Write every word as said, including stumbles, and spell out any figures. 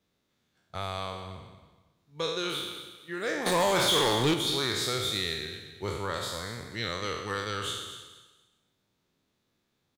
Um, but there's, your name was always sort of loosely associated with wrestling, you know, there, where there's